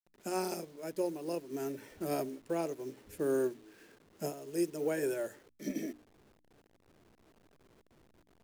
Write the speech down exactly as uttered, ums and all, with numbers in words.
Uh, I told him I love him, man. I'm proud of him for uh, leading the way there.